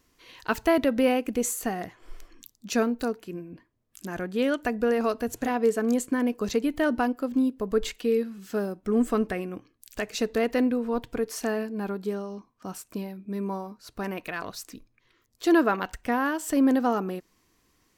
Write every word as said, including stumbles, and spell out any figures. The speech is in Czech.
A v té době, kdy se John Tolkien narodil, tak byl jeho otec právě zaměstnán jako ředitel bankovní pobočky v Bloemfonteinu. Takže to je ten důvod, proč se narodil vlastně mimo Spojené království. Johnova matka se jmenovala Maeve